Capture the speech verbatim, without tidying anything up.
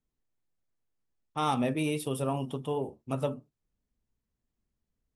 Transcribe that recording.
हाँ मैं भी यही सोच रहा हूँ तो तो मतलब